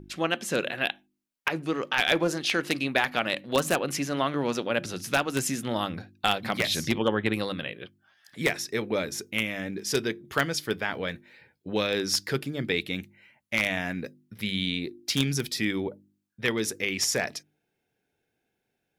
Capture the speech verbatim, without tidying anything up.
one episode, and I, I, literally, I wasn't sure thinking back on it. Was that one season long or was it one episode? So that was a season long uh, competition. Yes. People were getting eliminated. Yes, it was. And so the premise for that one was cooking and baking, and the teams of two, there was a set